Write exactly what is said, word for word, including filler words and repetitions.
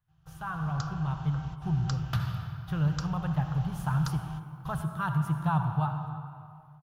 สร้างเราขึ้นมาเป็นหุ่นยนต์เฉลยธรรมบัญญัติบทที่สามสิบข้อสิบห้าถึงสิบเก้าบอกว่า